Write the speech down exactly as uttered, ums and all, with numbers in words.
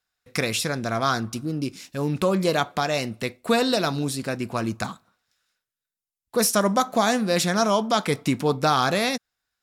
crescere, andare avanti, quindi è un togliere apparente. Quella è la musica di qualità. Questa roba qua invece è una roba che ti può dare